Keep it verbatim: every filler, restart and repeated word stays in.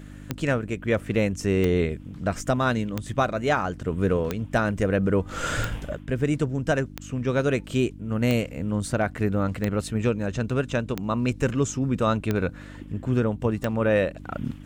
Macchina, perché qui a Firenze da stamani non si parla di altro, ovvero in tanti avrebbero preferito puntare su un giocatore che non è e non sarà credo anche nei prossimi giorni al cento per cento, ma metterlo subito anche per incutere un po' di timore